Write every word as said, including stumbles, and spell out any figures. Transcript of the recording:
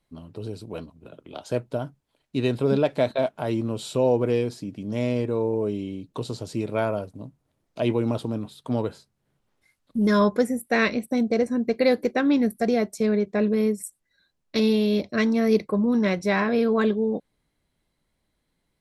¿no? Entonces, bueno, la, la acepta. Y dentro de la caja hay unos sobres y dinero y cosas así raras, ¿no? Ahí voy más o menos. ¿Cómo ves? No, pues está, está interesante. Creo que también estaría chévere tal vez eh, añadir como una llave o algo